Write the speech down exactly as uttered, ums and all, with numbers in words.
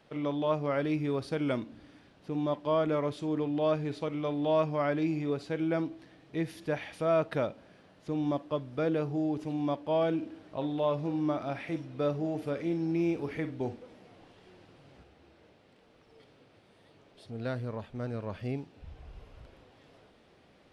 صلى الله عليه وسلم. ثم قال رسول الله صلى الله عليه وسلم: افتح فاك. ثم قبله ثم قال: اللهم أحبه فإني أحبه. بسم الله الرحمن الرحيم.